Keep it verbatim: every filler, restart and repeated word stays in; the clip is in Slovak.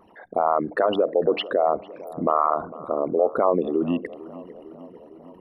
A každá pobočka má lokálnych ľudí,